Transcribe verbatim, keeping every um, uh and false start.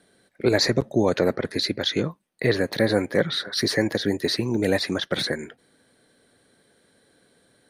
La seva quota de participació és de tres enters sis-cents vint-i-cinc mil·lèsimes per cent.